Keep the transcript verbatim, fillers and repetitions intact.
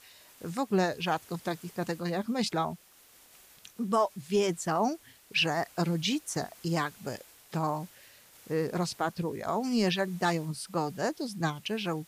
w ogóle rzadko w takich kategoriach myślą, bo wiedzą, że rodzice jakby to rozpatrują. Jeżeli dają zgodę, to znaczy, że u